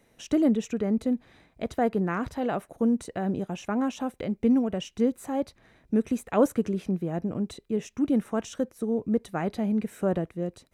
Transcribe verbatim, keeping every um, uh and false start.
Stillende Studenten etwaige Nachteile aufgrund äh, ihrer Schwangerschaft, Entbindung oder Stillzeit möglichst ausgeglichen werden und ihr Studienfortschritt somit weiterhin gefördert wird.